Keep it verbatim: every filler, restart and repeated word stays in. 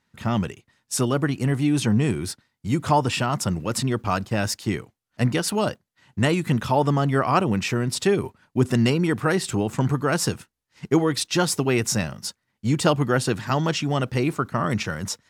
Comedy, celebrity interviews, or news, you call the shots on what's in your podcast queue. And guess what? Now you can call them on your auto insurance too with the Name Your Price tool from Progressive. It works just the way it sounds. You tell Progressive how much you want to pay for car insurance,